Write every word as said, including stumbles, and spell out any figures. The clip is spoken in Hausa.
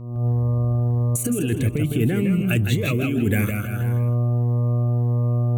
Saman littafai kenan ajiye a wuri guda.